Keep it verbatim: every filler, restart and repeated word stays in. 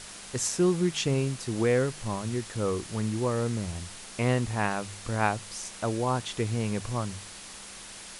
a silver chain to wear upon your coat when you are a man, and have, perhaps, a watch to hang upon it.